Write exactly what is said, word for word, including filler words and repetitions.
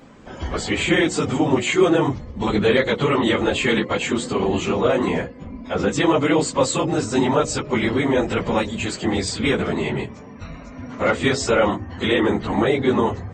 Посвящается двум ученым, благодаря которым я вначале почувствовал желание, а затем обрел способность заниматься полевыми антропологическими исследованиями. Профессорам Клементу Мейгану